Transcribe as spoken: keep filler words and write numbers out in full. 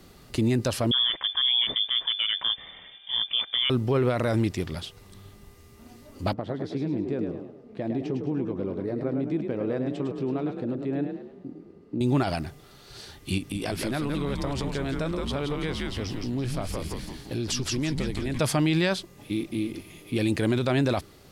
quinientas familias vuelve a readmitirlas. Va a pasar que siguen mintiendo, que han dicho en público que lo querían readmitir, pero le han dicho los tribunales que no tienen ninguna gana. Y, y al final lo único que estamos incrementando, ¿sabes lo que es? Eso es muy fácil. El sufrimiento de quinientas familias y, y, y el incremento también de la